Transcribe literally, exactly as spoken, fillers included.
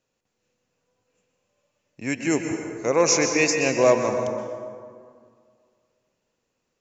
ютуб хорошие песни о главном